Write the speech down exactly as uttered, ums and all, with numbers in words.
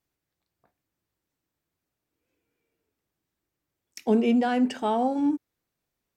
Und in deinem Traum